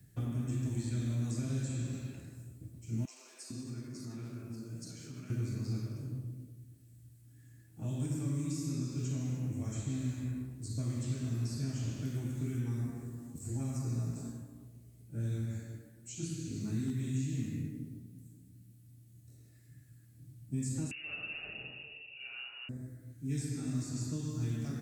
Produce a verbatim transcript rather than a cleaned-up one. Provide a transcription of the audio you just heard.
będzie powiedziano o Nazarecie. Czy można mieć co dobrego z Nazaretu, coś dobrego z Nazaretu? A obydwa miejsca dotyczą właśnie Zbawiciela Mesjasza, tego, który ma władzę nad e, wszystkim, na niebie i ziemi. Więc ta jest dla nas istotna i tak